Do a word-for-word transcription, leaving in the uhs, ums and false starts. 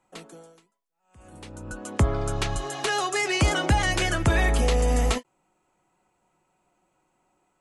Little baby in a bag and I'm Birkin.